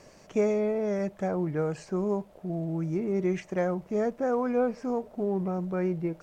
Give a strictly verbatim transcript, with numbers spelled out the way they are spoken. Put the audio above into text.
Kėtaulio suku ir ištraukė taulio suku, man baidik